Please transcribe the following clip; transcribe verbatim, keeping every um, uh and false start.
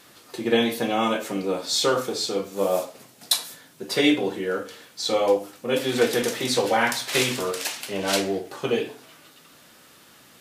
to get anything on it from the surface of uh, the table here. So what I do is I take a piece of wax paper and I will put it